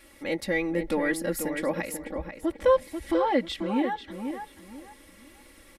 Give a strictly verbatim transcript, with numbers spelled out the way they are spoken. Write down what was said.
entering the doors of Central High School. What the fudge, man?